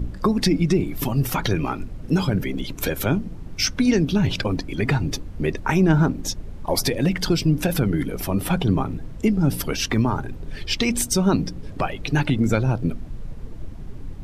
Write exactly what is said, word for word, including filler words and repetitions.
Gute Idee von Fackelmann. Noch ein wenig Pfeffer? Spielend leicht und elegant. Mit einer Hand. Aus der elektrischen Pfeffermühle von Fackelmann. Immer frisch gemahlen. Stets zur Hand. Bei knackigen Salaten